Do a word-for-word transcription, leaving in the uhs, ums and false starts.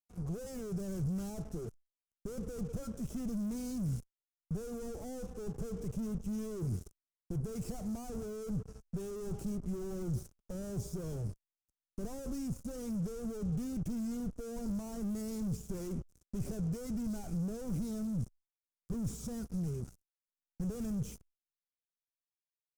greater than his master. If they persecuted me, they will also persecute you. If they kept my word, they will keep yours also. But all these things they will do to you for my name's sake, because they do not know him who sent me. And then in